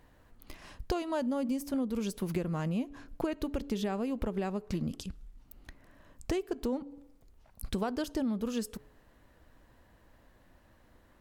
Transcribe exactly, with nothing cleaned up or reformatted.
Той има едно единствено дружество в Германия, което притежава и управлява клиники. Тъй като това дъщерно дружество